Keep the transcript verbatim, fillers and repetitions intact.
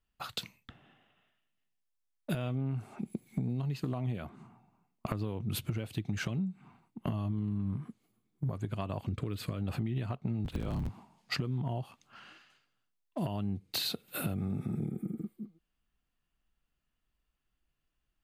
acht? Ähm, noch nicht so lange her. Also das beschäftigt mich schon, ähm, weil wir gerade auch einen Todesfall in der Familie hatten, sehr schlimm auch. Und ähm,